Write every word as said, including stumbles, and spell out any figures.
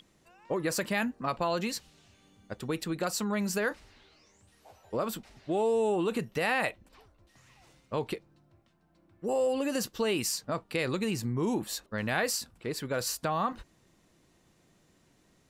Oh, yes I can. My apologies. Have to wait till we got some rings there. Well, that was... Whoa, look at that. Okay. Whoa, look at this place. Okay, look at these moves. Very nice. Okay, so we got a stomp.